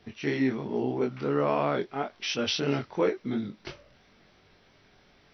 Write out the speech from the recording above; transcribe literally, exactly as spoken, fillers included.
achievable with the right access and equipment.